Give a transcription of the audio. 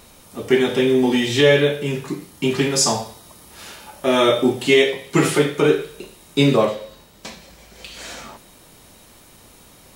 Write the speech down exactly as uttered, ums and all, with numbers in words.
A pena tem uma ligeira inclinação, uh, o que é perfeito para indoor.